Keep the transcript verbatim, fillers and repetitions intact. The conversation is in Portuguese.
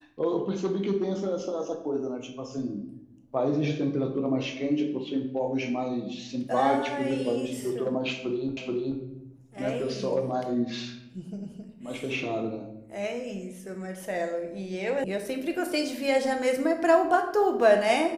Eu percebi que tem essa, essa, essa coisa, né? Tipo assim, países de temperatura mais quente possuem povos mais simpáticos Ah, e países de temperatura isso. mais fria, fria, né? É Pessoal é isso. mais, mais fechado, né? É isso, Marcelo. E eu, eu sempre gostei de viajar mesmo é para Ubatuba, né?